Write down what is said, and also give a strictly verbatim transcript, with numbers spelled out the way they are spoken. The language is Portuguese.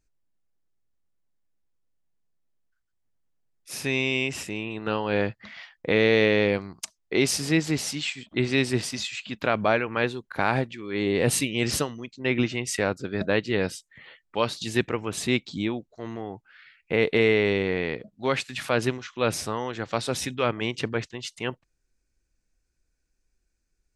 Sim, sim, não é. É, esses exercícios, esses exercícios que trabalham mais o cardio, é, assim, eles são muito negligenciados, a verdade é essa. Posso dizer para você que eu, como é, é, gosto de fazer musculação, já faço assiduamente há bastante tempo.